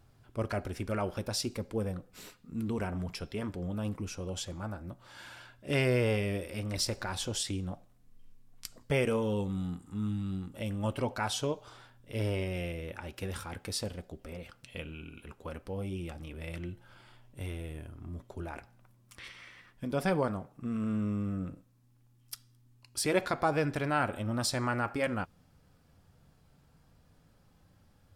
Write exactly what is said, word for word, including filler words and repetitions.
Porque al principio las agujetas sí que pueden durar mucho tiempo, una incluso dos semanas, ¿no? Eh, en ese caso sí, ¿no? Pero mmm, en otro caso eh, hay que dejar que se recupere el, el cuerpo y a nivel eh, muscular. Entonces, bueno, mmm, si eres capaz de entrenar en una semana pierna,